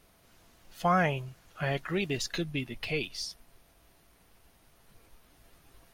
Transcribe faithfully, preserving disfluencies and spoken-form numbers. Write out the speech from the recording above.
Fine, I agree this could be the case.